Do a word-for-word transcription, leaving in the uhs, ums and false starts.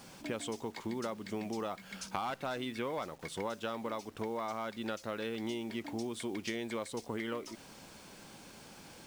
pia soko kuu la Bujumbura. Hata hivyo wanakosoa jambo la kutoa ahadi na tarehe nyingi kuhusu ujenzi wa soko hilo.